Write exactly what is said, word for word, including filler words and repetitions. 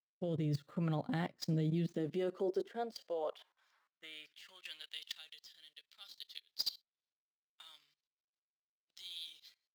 for these criminal acts, and they use their vehicle to transport the children that they try to turn into prostitutes. Um, the